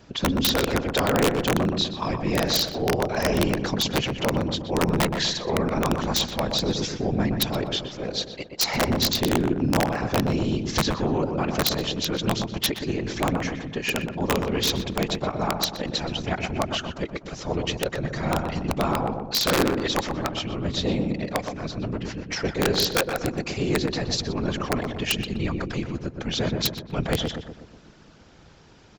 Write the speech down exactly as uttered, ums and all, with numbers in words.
circular diarrhea predominant, I B S, or a constipation predominant, or a mixed, or an unclassified. So those are the four main types of it. It tends to not have any physical manifestations, so it's not a particularly inflammatory condition, although there is some debate about that in terms of the actual microscopic pathology that can occur in the bowel. So it's often relapsing remitting, it often has a number of different triggers, but I think the key is it tends to be one of those chronic conditions in younger people that present when patients